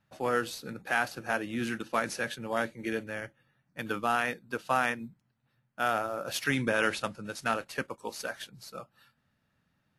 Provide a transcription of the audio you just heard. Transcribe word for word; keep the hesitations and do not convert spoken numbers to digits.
softwares in the past have had a user-defined section where I can get in there and define, define uh, a stream bed or something that's not a typical section. So